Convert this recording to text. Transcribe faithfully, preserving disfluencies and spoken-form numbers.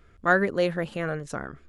Margaret laid her hand on his arm.